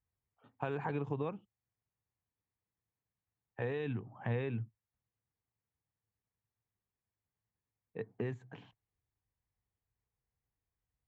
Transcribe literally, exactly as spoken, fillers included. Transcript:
هل الحاجة دي خضار؟ حلو حلو. اسأل.